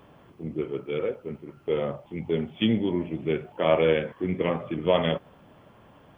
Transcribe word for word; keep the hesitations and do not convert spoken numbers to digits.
punct de vedere, pentru că suntem singurul județ care în Transilvania